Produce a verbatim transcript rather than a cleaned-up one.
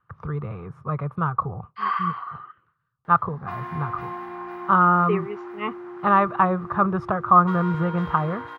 three days. Like, it's not cool. Not cool, guys. Not cool. Um, Seriously? And I've I've come to start calling them Zig and Tire.